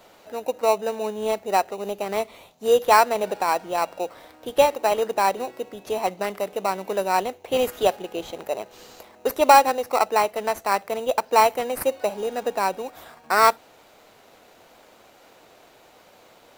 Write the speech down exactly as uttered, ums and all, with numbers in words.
आप लोगों को प्रॉब्लम होनी है, फिर आप लोगों ने कहना है ये क्या, मैंने बता दिया आपको, ठीक है। तो पहले बता रही हूँ कि पीछे हेडबैंड करके बालों को लगा लें, फिर इसकी एप्लीकेशन करें। उसके बाद हम इसको अप्लाई करना स्टार्ट करेंगे। अप्लाई करने से पहले मैं बता दूँ, आप